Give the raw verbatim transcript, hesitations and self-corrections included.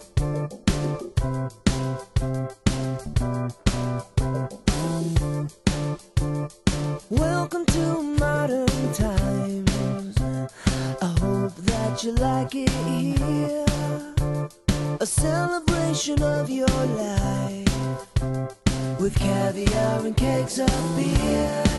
Welcome to modern times. I hope that you like it here. A celebration of your life, with caviar and cakes of beer.